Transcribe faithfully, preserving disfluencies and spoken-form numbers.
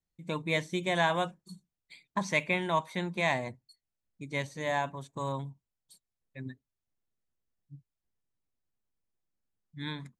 UPSC के अलावा आप सेकंड ऑप्शन क्या है कि जैसे आप उसको। हम्म।